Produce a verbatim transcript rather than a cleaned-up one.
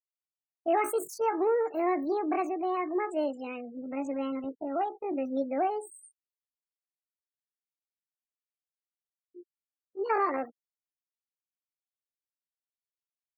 Eu assisti algum, eu vi o Brasil ganhar algumas vezes já. O Brasil ganhou em noventa e oito, dois mil e dois. Não,